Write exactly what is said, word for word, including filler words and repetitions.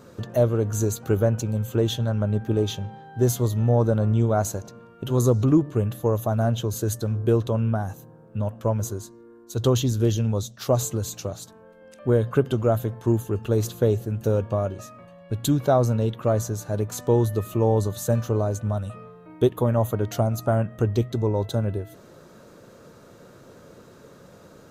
would ever exist preventing inflation and manipulation. This was more than a new asset. It was a blueprint for a financial system built on math, not promises. Satoshi's vision was trustless trust, where cryptographic proof replaced faith in third parties. The two thousand eight crisis had exposed the flaws of centralized money. Bitcoin offered a transparent, predictable alternative.